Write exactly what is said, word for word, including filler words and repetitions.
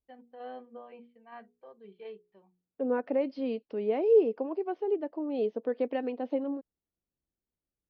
tentando ensinar de todo jeito. Eu não acredito. E aí, como que você lida com isso? Porque pra mim tá sendo mui